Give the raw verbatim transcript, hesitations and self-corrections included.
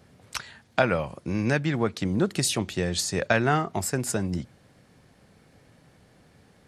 Alors, Nabil Wakim, une autre question piège, c'est Alain en Seine-Saint-Denis.